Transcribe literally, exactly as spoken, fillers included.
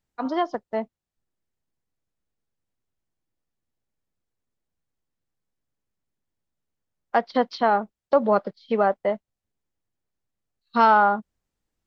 हम से जा सकते हैं। अच्छा अच्छा, तो बहुत अच्छी बात है। हाँ